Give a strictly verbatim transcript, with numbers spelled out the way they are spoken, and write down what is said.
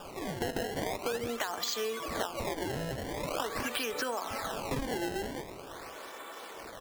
播音导师，后期制作。